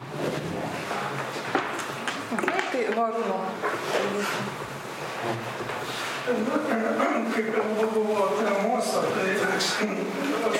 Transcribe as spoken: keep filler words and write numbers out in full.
Tai nuo Arūno. Kaip ir buvo apie Mosą, tai